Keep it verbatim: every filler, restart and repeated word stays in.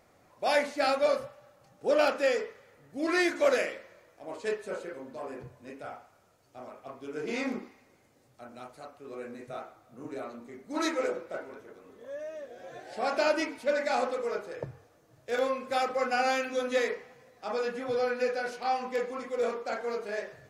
বাইশে আগস্ট ভোলাতে গুলি করে আমার স্বেচ্ছাসেবক দলের নেতা আমার আব্দুর রহিম আর না ছাত্র দলের নেতা নুরে আলমকে গুলি করে হত্যা করেছে, শতাধিক ছেলেকে আহত করেছে। এবং তারপর নারায়ণগঞ্জে আমাদের যুব দলের নেতা শাওনকে গুলি করে হত্যা করেছে।